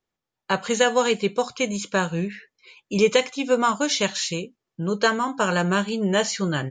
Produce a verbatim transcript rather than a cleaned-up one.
Après avoir été porté disparu, il est activement recherché, notamment par la Marine nationale.